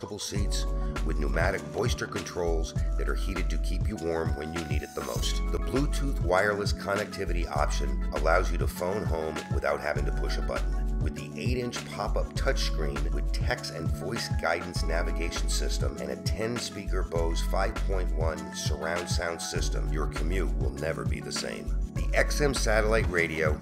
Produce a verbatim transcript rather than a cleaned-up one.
seats with pneumatic Voister controls that are heated to keep you warm when you need it the most. The Bluetooth wireless connectivity option allows you to phone home without having to push a button. With the eight inch pop-up touchscreen with text and voice guidance navigation system and a ten speaker Bose five point one surround sound system, your commute will never be the same. The X M satellite radio